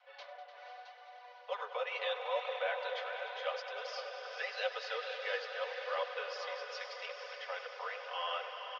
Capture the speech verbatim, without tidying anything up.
Hello everybody and welcome back to Trinity Justice. Today's episode, as you guys know, throughout this season sixteen, we've been trying to bring on